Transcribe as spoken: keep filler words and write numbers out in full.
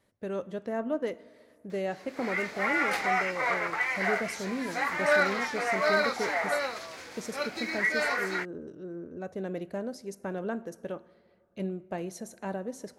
Pero yo te hablo de de hace como veinte años, cuando, eh, salió Gasolina. Gasolina, pues se entiende que que s que se escucha en países l l latinoamericanos y hispanohablantes, pero en países árabes se